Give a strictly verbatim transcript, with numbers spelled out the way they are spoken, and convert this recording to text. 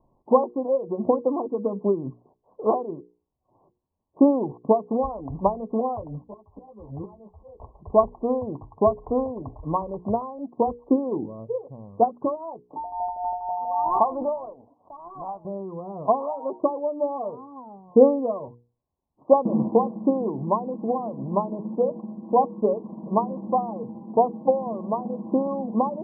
Question is, and point the mic at them, please. Ready? two plus one minus one plus seven minus six plus three plus three minus nine plus two. That's correct. How's it going? Not very well. All right, let's try one more. Here we go. seven plus two minus one minus six plus six minus five plus four minus two minus